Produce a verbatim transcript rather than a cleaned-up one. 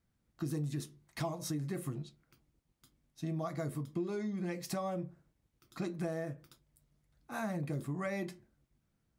because then you just can't see the difference. So you might go for blue the next time, click there, and go for red.